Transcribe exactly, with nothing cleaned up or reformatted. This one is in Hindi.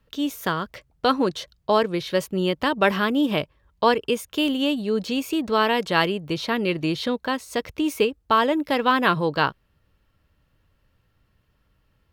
की साख, पहुंच और विश्वसनीयता बढ़ानी है और इसके लिए यू जी सी द्वारा जारी दिशा निर्देशों का सख्ती से पालन करवाना होगा।